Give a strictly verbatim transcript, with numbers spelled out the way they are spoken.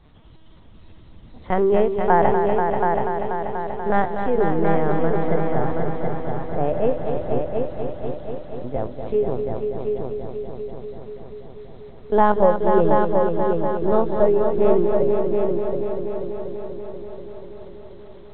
Hanggang para para para na chirumea manchata eh eh eh eh jauh chirum lavo lavo no soy